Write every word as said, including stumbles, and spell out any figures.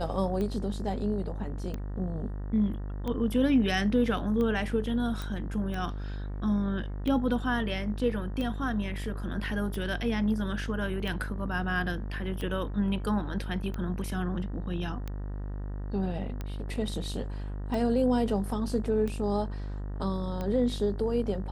嗯，我一直都是在英语的环境。嗯嗯，我我觉得语言对找工作来说真的很重要。嗯，要不的话，连这种电话面试，可能他都觉得，哎呀，你怎么说的有点磕磕巴巴的，他就觉得，嗯，你跟我们团体可能不相容，就不会要。对，是确实是。还有另外一种方式，就是说，嗯、认识多一点